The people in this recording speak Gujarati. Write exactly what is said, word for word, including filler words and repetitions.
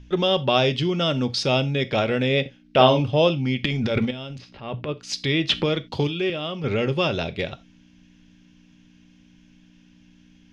માં બાયજુના નુકસાનને કારણે ટાઉન હોલ મીટિંગ દરમિયાન સ્થાપક સ્ટેજ પર ખુલ્લેઆમ રડવા લાગ્યા.